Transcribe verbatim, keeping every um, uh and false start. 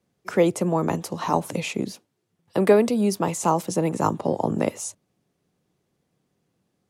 creating more mental health issues. I'm going to use myself as an example on this.